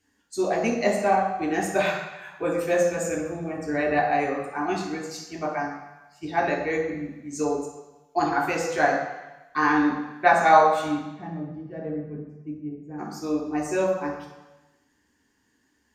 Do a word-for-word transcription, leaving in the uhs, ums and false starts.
So I think Esther, Queen Esther, was the first person who went to write that I E L T S. And when she wrote it, she came back and she had like very good results on her first try. And that's how she kind of gingered everybody to take the exam. So myself and